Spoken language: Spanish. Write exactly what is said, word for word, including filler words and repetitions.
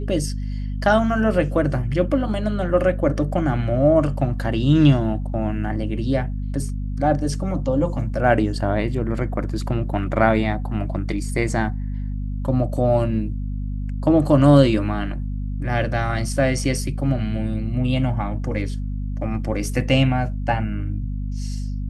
pues cada uno lo recuerda. Yo por lo menos no lo recuerdo con amor, con cariño, con alegría. Pues la verdad es como todo lo contrario, ¿sabes? Yo lo recuerdo es como con rabia, como con tristeza, como con, como con odio, mano. La verdad, esta vez sí estoy como muy, muy enojado por eso, como por este tema tan,